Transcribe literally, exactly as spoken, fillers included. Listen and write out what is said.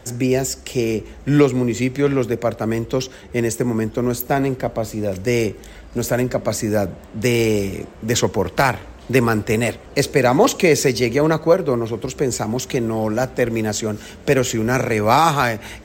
vías que los municipios, los departamentos en este momento no están en capacidad de, no están en capacidad de, de soportar, de mantener. Esperamos que se llegue a un acuerdo. Nosotros pensamos que no la terminación, pero sí una rebaja